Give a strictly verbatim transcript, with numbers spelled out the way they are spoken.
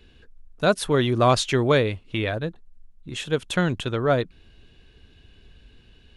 "That's where you lost your way," he added. "You should have turned to the right."